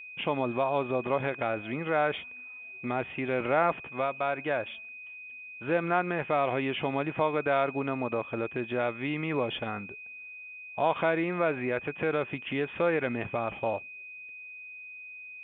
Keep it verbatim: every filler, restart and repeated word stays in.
شمال و آزادراه قزوین رشت، مسیر رفت و برگشت. ضمناً محورهای شمالی فاقد هر گونه مداخلات جوی می باشند. آخرین وضعیت ترافیکی سایر محورها.